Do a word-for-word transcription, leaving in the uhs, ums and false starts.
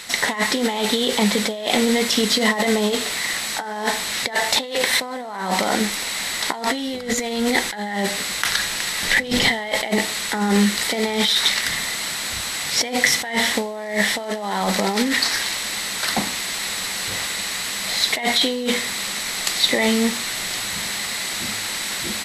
Crafty Maggie, and today I'm going to teach you how to make a duct tape photo album. I'll be using a pre-cut and um, finished six by four photo album, stretchy string,